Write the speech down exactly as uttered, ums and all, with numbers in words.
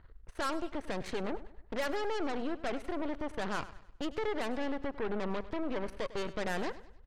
సాంఘిక సంక్షేమం, రవాణా మరియు పరిశ్రమలతో సహా ఇతర రంగాలతో కూడిన మొత్తం వ్యవస్థ ఏర్పడాలా?